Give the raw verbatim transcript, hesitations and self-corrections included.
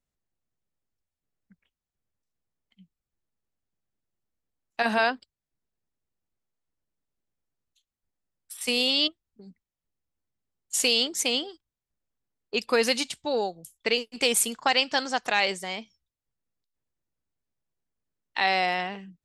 Aham. Sim, sim, sim. E coisa de tipo trinta e cinco, quarenta anos atrás, né? É.